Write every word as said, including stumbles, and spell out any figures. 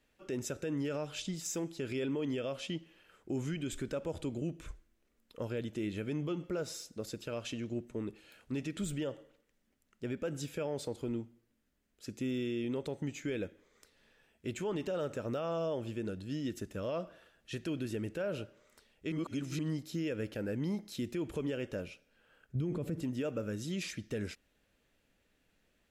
tu as une certaine hiérarchie sans qu'il y ait réellement une hiérarchie au vu de ce que tu apportes au groupe. En réalité, j'avais une bonne place dans cette hiérarchie du groupe. On, on était tous bien. Il n'y avait pas de différence entre nous. C'était une entente mutuelle. Et tu vois, on était à l'internat, on vivait notre vie, et cetera. J'étais au deuxième étage et je me communiquais avec un ami qui était au premier étage. Donc en fait, il me dit « Ah bah vas-y, je suis tel. »